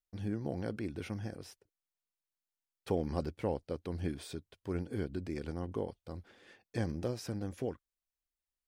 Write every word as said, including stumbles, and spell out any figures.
hur många bilder som helst. Tom hade pratat om huset på den öde delen av gatan ända sedan den folk